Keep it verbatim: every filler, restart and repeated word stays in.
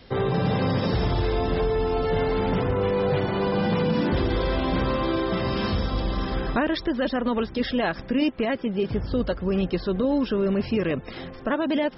Арешти за чорнобильський шлях. Три, п'ять і десять суток. Виніки суду у живим ефірі. Справа біля